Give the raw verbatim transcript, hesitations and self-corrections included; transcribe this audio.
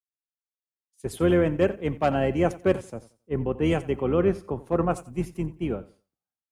Se suele vender en panaderías persas, en botellas de colores con formas distintivas.